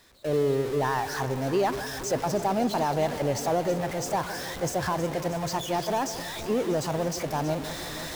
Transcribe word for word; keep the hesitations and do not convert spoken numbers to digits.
El, la jardinería se pasa también para ver el estado que tiene que estar este jardín que tenemos aquí atrás y los árboles que también